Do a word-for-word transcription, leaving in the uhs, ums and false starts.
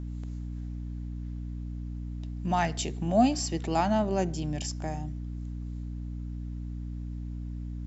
мальчик мой светлана владимирская